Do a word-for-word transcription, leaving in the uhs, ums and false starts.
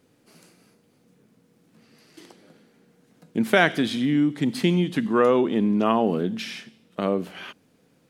In fact, as you continue to grow in knowledge of